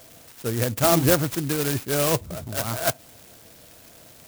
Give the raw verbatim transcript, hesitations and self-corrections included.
So you had Tom Jefferson doing a show. Wow.